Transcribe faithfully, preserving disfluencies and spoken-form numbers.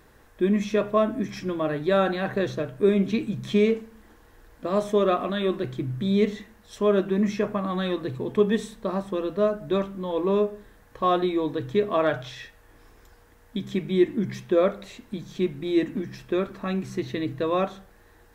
Dönüş yapan üç numara. Yani arkadaşlar önce iki, daha sonra ana yoldaki bir, sonra dönüş yapan ana yoldaki otobüs, daha sonra da dört nolu tali yoldaki araç. iki, bir, üç, dört. iki, bir, üç, dört. Hangi seçenekte var?